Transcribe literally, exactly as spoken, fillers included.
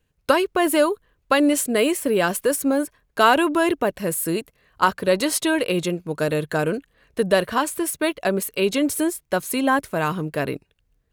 تۄہہِ پزٮ۪و پننِس نٔیِس رِیاستَس منٛز کارٕبٲرۍ پتاہَس سۭتۍ اکھ رجسٹرڈ ایجنٹ مُقرر کرُن تہٕ درخاستَس پٮ۪ٹھ أمِس ایجنٹ سٕنٛز تفصیلات فراہم کرٕنۍ۔